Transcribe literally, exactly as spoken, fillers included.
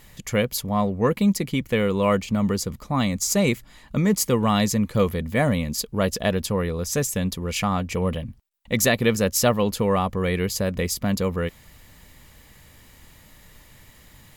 The trips while working to keep their large numbers of clients safe amidst the rise in COVID variants, writes editorial assistant Rashad Jordan. Executives at several tour operators said they spent over